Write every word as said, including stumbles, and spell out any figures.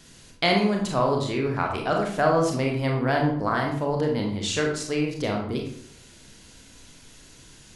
Anyone told you how the other fellows made him run blindfolded in his shirt sleeves down B?